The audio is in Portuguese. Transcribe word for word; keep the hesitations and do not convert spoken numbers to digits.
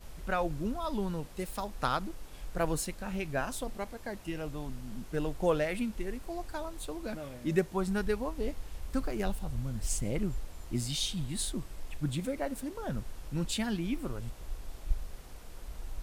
para algum aluno ter faltado, para você carregar a sua própria carteira do, do, pelo colégio inteiro e colocar lá no seu lugar. Não, é. E depois ainda devolver. Então, e ela falava, mano, sério? Existe isso? Tipo, de verdade. Eu falei, mano, não tinha livro.